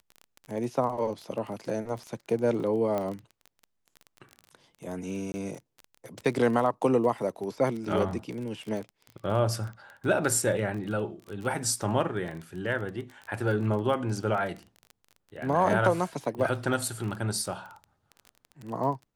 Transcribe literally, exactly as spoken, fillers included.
هي دي صعبة بصراحة، تلاقي نفسك كده اللي هو يعني بتجري الملعب كله لوحدك، وسهل اه. يوديك يمين وشمال. اه صح. لا بس يعني لو الواحد استمر يعني في اللعبة دي هتبقى الموضوع بالنسبة له عادي، ما يعني هو انت هيعرف ونفسك بقى. يحط نفسه في المكان الصح. ما اه